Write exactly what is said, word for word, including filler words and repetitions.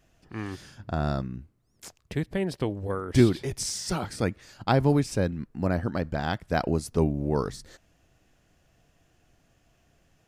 Mm. Um, Tooth pain's the worst. Dude, it sucks. Like, I've always said when I hurt my back, that was the worst.